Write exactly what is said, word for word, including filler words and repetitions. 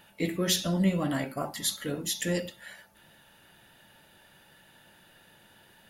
It was only when I got this close to it